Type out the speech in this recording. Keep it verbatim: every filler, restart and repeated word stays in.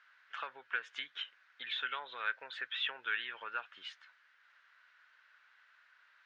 Travaux plastiques, il se lance dans la conception de livres d'artistes.